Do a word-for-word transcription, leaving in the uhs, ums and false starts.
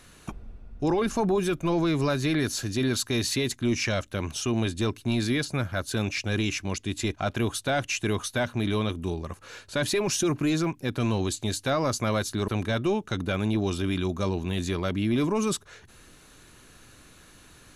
У «Рольфа» будет новый владелец, дилерская сеть «Ключавто». Сумма сделки неизвестна, оценочно речь может идти о трёхстах-четырёхстах миллионах долларов. Совсем уж сюрпризом эта новость не стала. Основателю в этом году, когда на него завели уголовное дело, объявили в розыск.